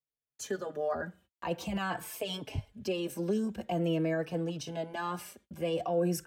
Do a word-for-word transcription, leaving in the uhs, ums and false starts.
to the war. I cannot thank Dave Loop and the American Legion enough. They always